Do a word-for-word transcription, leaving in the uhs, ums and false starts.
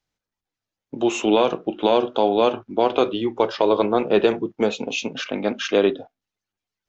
Бу сулар, утлар, таулар бар да дию патшалыгыннан адәм үтмәсен өчен эшләнгән эшләр иде.